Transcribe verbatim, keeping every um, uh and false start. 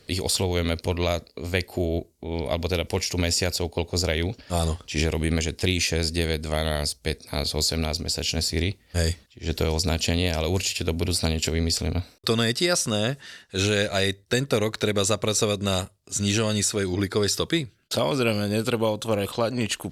ich oslovujeme podľa veku, alebo teda počtu mesiacov, koľko zrajú. Áno. Čiže robíme, že tri, šesť, deväť, dvanásť, pätnásť, osemnásť mesačné syry. Hej. Čiže to je označenie, ale určite do budúcna niečo vymyslíme. To no je ti jasné, že aj tento rok treba zapracovať na znižovaní svojej uhlíkovej stopy? Samozrejme, netreba otvárať chladničku